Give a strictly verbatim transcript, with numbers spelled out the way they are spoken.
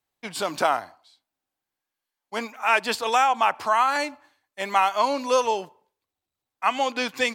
sometimes. When I just allow my pride and my own little, I'm going to do things